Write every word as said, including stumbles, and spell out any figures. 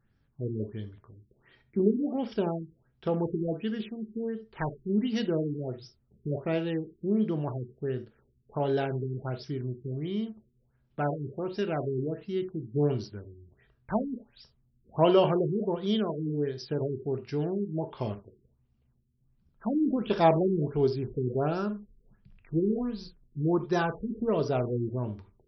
مراجعه میکنید. اینو گفتم تا متوجه بشیم که تصویری که داریم از سفر این دو محصل تا لندن تصویر میکنیم بر اساس روایتیه که جونز داریم. حالا حالا با این آقای سر هایفورد جونز ما کار داریم. همینطور که قبلا توضیح دادم، جونز مدتی توی آذربایجان بود